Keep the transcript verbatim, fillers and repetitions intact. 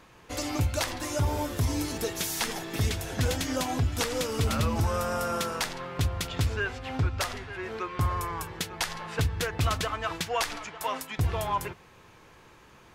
De nous garder en vie, d'être sur pied le lendemain. Ah ouais, qui sait ce qui peut t'arriver demain. C'est peut-être la dernière fois que tu passes du temps avec